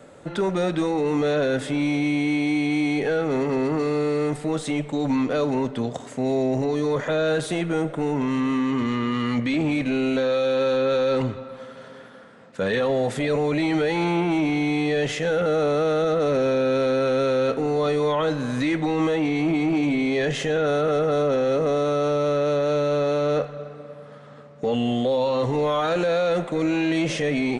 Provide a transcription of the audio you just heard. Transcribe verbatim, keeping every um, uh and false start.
تبدوا ما في أنفسكم أو تخفوه يحاسبكم به الله فيغفر لمن يشاء ويعذب من يشاء والله على كل شيء